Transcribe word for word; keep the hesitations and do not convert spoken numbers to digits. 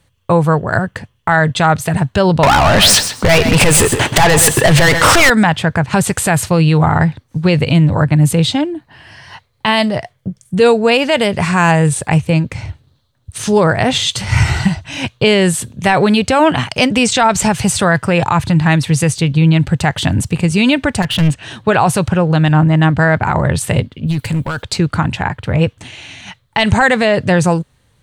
overwork are jobs that have billable hours, right? Because that is a very clear metric of how successful you are within the organization. And the way that it has, I think, flourished is that when you don't, and these jobs have historically oftentimes resisted union protections, because union protections would also put a limit on the number of hours that you can work to contract, right? And part of it, there's a